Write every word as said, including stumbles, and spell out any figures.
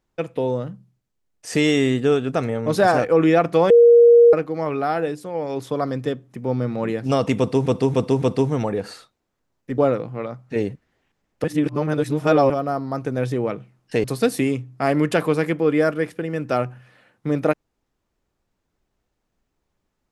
todo, ¿eh? Sí, yo, yo O también, o sea, sea, olvidar todo, cómo hablar, eso, o solamente tipo memorias, no, tipo tus, tus, tus, tus memorias. tipo recuerdos, ¿verdad? Sí, Pues si los momentos nunca la van a mantenerse igual. sí. Entonces sí, hay muchas cosas que podría reexperimentar. Mientras